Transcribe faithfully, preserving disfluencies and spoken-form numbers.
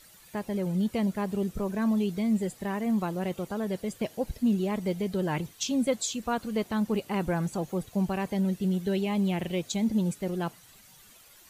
Statele Unite, în cadrul programului de înzestrare în valoare totală de peste opt miliarde de dolari. cincizeci și patru de tancuri Abrams au fost cumpărate în ultimii doi ani, iar recent Ministerul